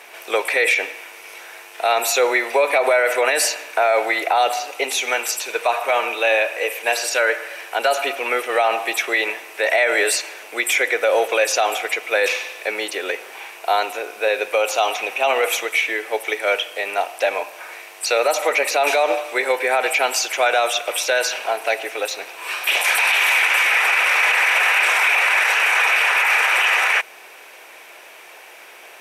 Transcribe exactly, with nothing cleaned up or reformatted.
location. Um, so we work out where everyone is, uh, we add instruments to the background layer if necessary, and as people move around between the areas, we trigger the overlay sounds which are played immediately. And they're the bird sounds and the piano riffs which you hopefully heard in that demo. So that's Project Soundgarden. We hope you had a chance to try it out upstairs, and thank you for listening.